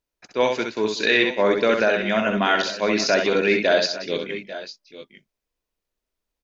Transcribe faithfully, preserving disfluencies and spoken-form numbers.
اهداف توسعه پایدار در میان مرزهای سیاره‌ای دست یابیم.